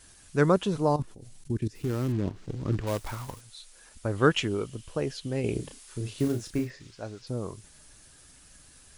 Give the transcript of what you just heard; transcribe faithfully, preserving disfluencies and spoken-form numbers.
There much is lawful, which is here unlawful unto our powers, by virtue of the place made for the human species as its own.